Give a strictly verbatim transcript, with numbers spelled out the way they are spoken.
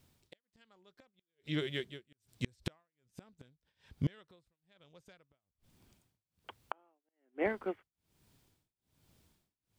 Every time I look up, you're, you're, you're, you're starring in something. Miracles from Heaven. What's that about? Oh, man. Miracles.